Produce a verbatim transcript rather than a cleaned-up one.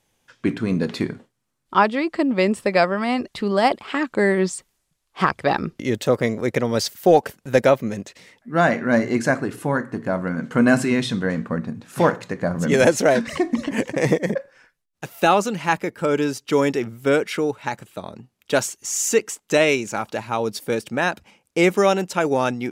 between the two. Audrey convinced the government to let hackers hack them. You're talking, we can almost fork the government. Right, right, exactly. Fork the government. Pronunciation, very important. Fork the government. Yeah, that's right. A thousand hacker coders joined a virtual hackathon. Just six days after Howard's first map, everyone in Taiwan knew